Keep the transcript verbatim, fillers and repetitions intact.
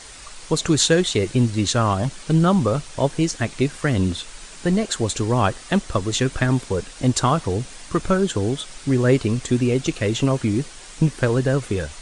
was to associate in the design a number of his active friends. The next was to write and publish a pamphlet entitled Proposals Relating to the Education of Youth in Philadelphia.